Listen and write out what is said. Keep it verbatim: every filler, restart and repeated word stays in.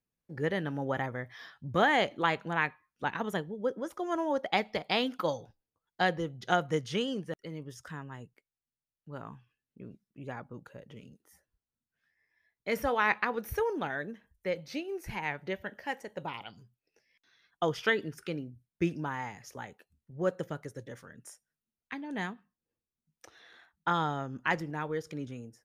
good in 'em or whatever. But, like, when I like, I was like, "What what what's going on with at the ankle of the of the jeans?" And it was kinda like, "Well, you you got bootcut jeans." And so I I would soon learn that jeans have different cuts at the bottom. Oh, straight and skinny beat my ass, like, what the fuck is the difference? I know now. Um, I do not wear skinny jeans.